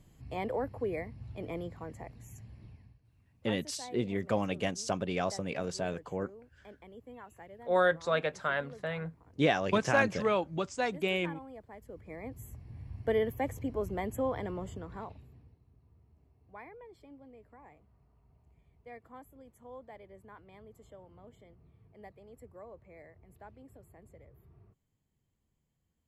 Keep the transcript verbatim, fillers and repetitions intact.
and or queer in any context. And it's it, you're going against somebody else on the other side of the court. Or it's like a timed thing. Yeah, like What's a timed that drill? Thing. What's that this game? Does not only apply to appearance, but it affects people's mental and emotional health. Why are men ashamed when they cry? They're constantly told that it is not manly to show emotion and that they need to grow a pair and stop being so sensitive.